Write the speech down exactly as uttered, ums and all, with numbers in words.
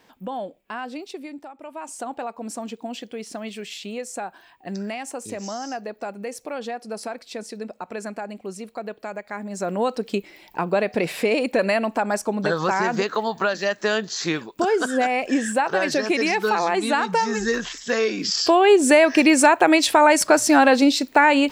Bom, a gente viu então a aprovação pela Comissão de Constituição e Justiça nessa Isso. semana, deputada, desse projeto da senhora que tinha sido apresentado inclusive com a deputada Carmen Zanotto, que agora é prefeita, né? Não está mais como deputada. Para você ver como o projeto é antigo. Pois é, exatamente. Eu queria é de falar exatamente. dois mil e dezesseis. Pois é, eu queria exatamente falar isso com a senhora. A gente está aí